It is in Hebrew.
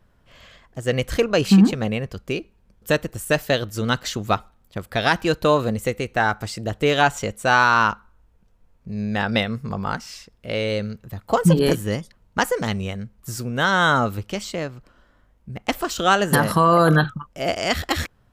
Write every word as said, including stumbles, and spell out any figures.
אז אני אתחיל באישית שמעניינת אותי. הוצאת את הספר תזונה קשובה. עכשיו, קראתי אותו וניסיתי את הפשידתירס שיצא מהמם ממש. והקונספט הזה, מה זה מעניין? תזונה וקשב, מאיפה השראה לזה? נכון, נכון. איך, איך